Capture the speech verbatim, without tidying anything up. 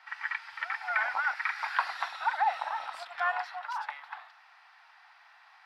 All right. Well,